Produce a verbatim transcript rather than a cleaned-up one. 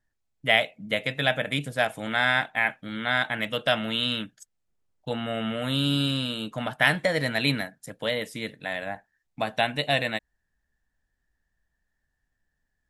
ya, ya que te la perdiste, o sea, fue una, a- una anécdota muy, como muy, con bastante adrenalina, se puede decir, la verdad. Bastante adrenalina.